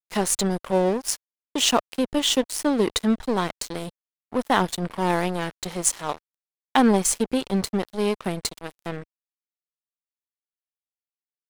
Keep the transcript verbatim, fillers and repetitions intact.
Customer calls, the shopkeeper should salute him politely, without inquiring after his health, unless he be intimately acquainted with him.